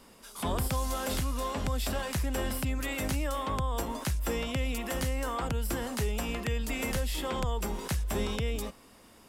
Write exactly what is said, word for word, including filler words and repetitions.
خواستم مشروع مشتاق نسیم ریمیابو فیه ای دل یار زنده ای دل دیر شابو فیه